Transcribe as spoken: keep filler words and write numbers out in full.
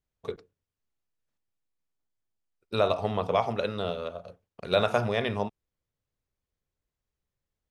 كده. لا لا، هم تبعهم، لان اللي انا فاهمه يعني ان هم